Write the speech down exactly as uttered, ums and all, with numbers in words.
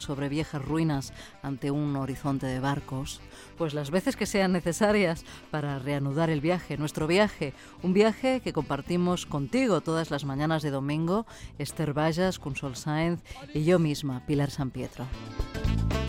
sobre viejas ruinas ante un horizonte de barcos, pues las veces que sean necesarias para reanudar el viaje, nuestro viaje, un viaje que compartimos contigo todas las mañanas de domingo, Esther Bajas, Consol Sáenz y yo misma, Pilar San Pietro.